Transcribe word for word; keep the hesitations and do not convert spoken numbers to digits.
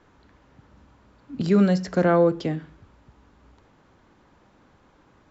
юность караоке